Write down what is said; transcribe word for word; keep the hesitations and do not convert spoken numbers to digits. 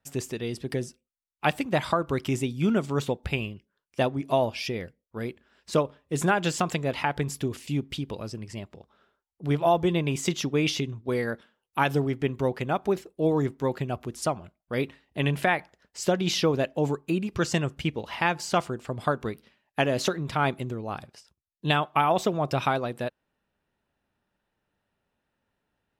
this today is because I think that heartbreak is a universal pain that we all share, right? So it's not just something that happens to a few people, as an example. We've all been in a situation where either we've been broken up with or we've broken up with someone, right? And in fact, studies show that over eighty percent of people have suffered from heartbreak at a certain time in their lives. Now, I also want to highlight that